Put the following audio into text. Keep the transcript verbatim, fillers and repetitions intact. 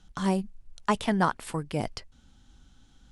I, I cannot forget.